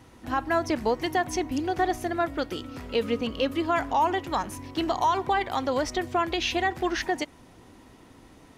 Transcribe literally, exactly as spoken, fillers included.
ভাবনাও যে বদলে যাচ্ছে ভিন্ন ধারা সিনেমার প্রতি। Everything everywhere all at once কিংবা all quite on the western ফ্রন্টে সেরার পুরস্কার